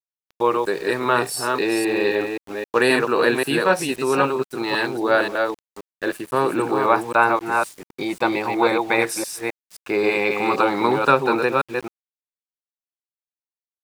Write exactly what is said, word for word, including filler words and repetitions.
Es más, eh, por ejemplo, el FIFA, si tuve la oportunidad de jugar, el FIFA lo jugué bastante, y también jugué el P E S, que como también me gusta bastante